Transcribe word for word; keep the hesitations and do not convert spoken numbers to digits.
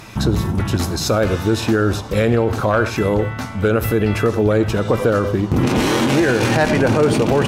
which is the site of this year's annual car show benefiting Triple H Equitherapy. We are happy to host the Horse